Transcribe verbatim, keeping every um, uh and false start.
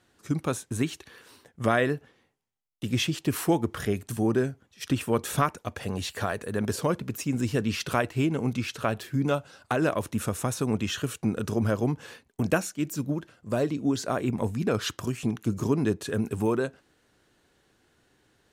Kümpers Sicht, weil die Geschichte vorgeprägt wurde, Stichwort Pfadabhängigkeit. Denn bis heute beziehen sich ja die Streithähne und die Streithühner alle auf die Verfassung und die Schriften drumherum. Und das geht so gut, weil die U S A eben auf Widersprüchen gegründet ähm, wurde.